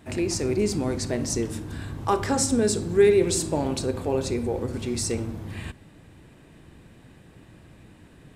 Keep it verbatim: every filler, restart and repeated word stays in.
So it is more expensive. Our customers really respond to the quality of what we're producing.